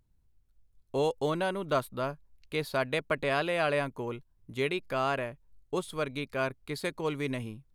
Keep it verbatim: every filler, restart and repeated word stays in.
ਉਹ ਉਹਨਾਂ ਨੂੰ ਦੱਸਦਾ ਕਿ ਸਾਡੇ ਪਟਿਆਲੇ ਆਲਿਆਂ ਕੋਲ ਜਿਹੜੀ ਕਾਰ ਐ, ਉਸ ਵਰਗੀ ਕਾਰ ਕਿਸੇ ਕੋਲ ਵੀ ਨਹੀਂ.